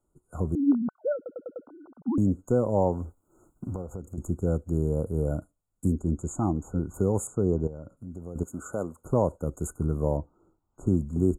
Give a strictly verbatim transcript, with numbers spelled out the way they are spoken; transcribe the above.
har vi inte av bara för att vi tycker att det är inte intressant. För, för oss så är det, det var liksom självklart att det skulle vara tydligt